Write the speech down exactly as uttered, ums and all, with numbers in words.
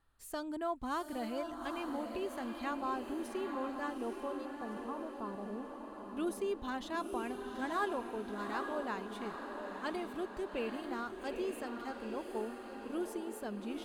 સંઘનો ભાગ રહેલ અને મોટી સંખ્યામાં રૂસી મૂળના લોકોની સંખ્યાને કારણે રૂસી ભાષા પણ ઘણા લોકો દ્વારા બોલાય છે અને વૃદ્ધ પેઢીના અધિસંખ્યક લોકો રૂસી સમજી